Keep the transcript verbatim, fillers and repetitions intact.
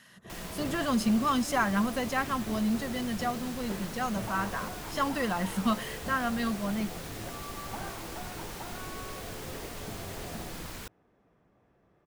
所以这种情况下，然后再加上柏林这边的交通会比较的发达，相对来说，当然没有国内。